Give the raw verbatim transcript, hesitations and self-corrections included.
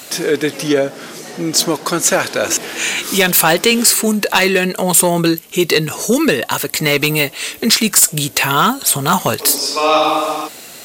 dat die een smak concert is. Jan Faltings Fundeilen Ensemble het een Hummel auf Knäbinge, een schlieks Gitarre, so nach Holz.